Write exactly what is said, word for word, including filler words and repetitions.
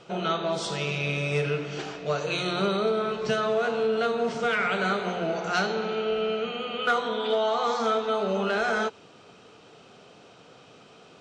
بصير وإن تولوا فاعلموا أن الله مولاكم